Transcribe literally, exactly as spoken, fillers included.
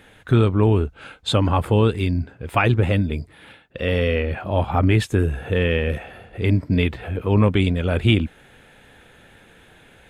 kød og blod, som har fået en fejlbehandling øh, og har mistet øh, enten et underben eller et helt